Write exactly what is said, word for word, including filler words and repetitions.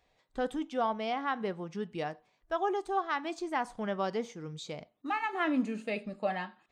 تا تو جامعه هم به وجود بیاد. به قول تو همه چیز از خانواده شروع میشه. منم همینجور فکر میکنم.